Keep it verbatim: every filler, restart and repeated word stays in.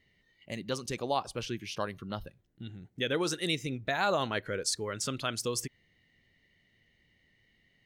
And it doesn't take a lot, especially if you're starting from nothing. Mm-hmm. Yeah, there wasn't anything bad on my credit score. And sometimes those things